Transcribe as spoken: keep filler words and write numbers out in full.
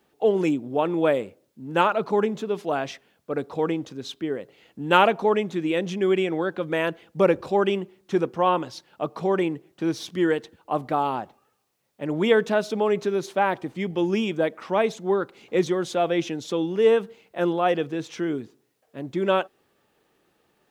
only one way, not according to the flesh, but according to the Spirit. Not according to the ingenuity and work of man, but according to the promise, according to the Spirit of God. And we are testimony to this fact if you believe that Christ's work is your salvation. So live in light of this truth. And do not